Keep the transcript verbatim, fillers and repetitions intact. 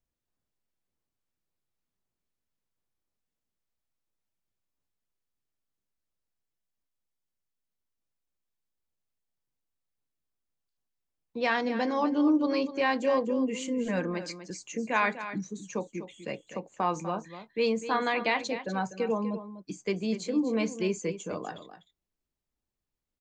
Yani ben ordunun buna ihtiyacı olduğunu düşünmüyorum açıkçası. Çünkü artık nüfus çok yüksek, çok fazla ve insanlar gerçekten asker olmak istediği için bu mesleği seçiyorlar.